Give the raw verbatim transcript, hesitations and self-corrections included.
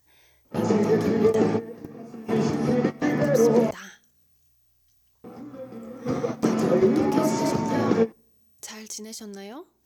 행복입니다. 반갑습니다. 다들 어떻게 지내셨나요? 잘 지내셨나요?